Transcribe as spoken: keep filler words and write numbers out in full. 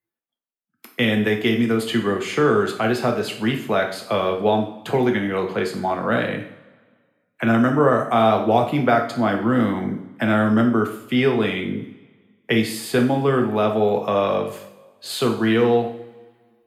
and they gave me those two brochures, I just had this reflex of, well, I'm totally going to go to a place in Monterey. And I remember uh, walking back to my room, and I remember feeling a similar level of surreal